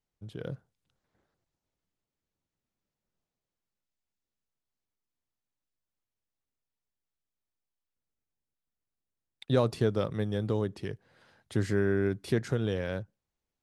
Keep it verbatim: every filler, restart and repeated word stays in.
感觉。要贴的，每年都会贴，就是贴春联，